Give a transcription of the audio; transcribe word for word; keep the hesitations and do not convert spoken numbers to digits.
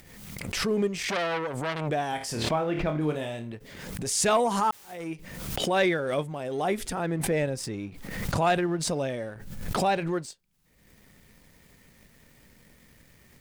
Truman Show of running backs has finally come to an end. The sell-high player of my lifetime in fantasy, Clyde Edwards-Helaire. Clyde Edwards